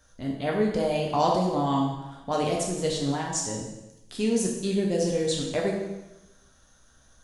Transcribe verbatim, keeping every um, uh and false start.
And every day, all day long, while the exposition lasted, queues of eager visitors from every